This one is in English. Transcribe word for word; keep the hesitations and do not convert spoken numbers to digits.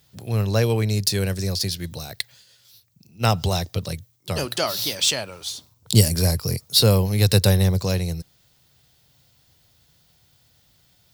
we're going to lay what we need to, and everything else needs to be black. Not black, but like dark. No, dark, yeah, shadows. Yeah, exactly. So we got that dynamic lighting in there.